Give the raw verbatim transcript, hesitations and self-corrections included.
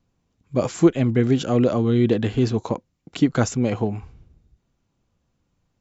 but food and beverage outlets are worried that the haze will keep customers at home